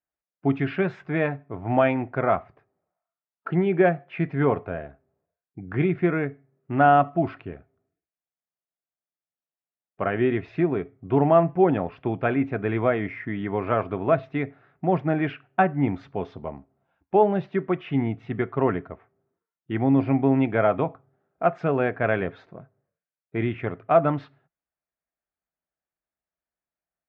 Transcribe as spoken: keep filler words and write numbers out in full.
Путешествие в Майнкрафт. Книга четвертая. Гриферы на опушке. Проверив силы, Дурман понял, что утолить одолевающую его жажду власти можно лишь одним способом – полностью подчинить себе кроликов. Ему нужен был не городок, а целое королевство. Ричард Адамс